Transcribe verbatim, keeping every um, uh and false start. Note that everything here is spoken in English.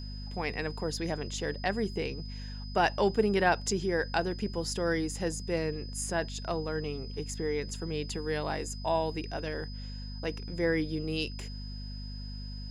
point. And of course, we haven't shared everything, but opening it up to hear other people's stories has been such a learning experience for me to realize all the other, like, very unique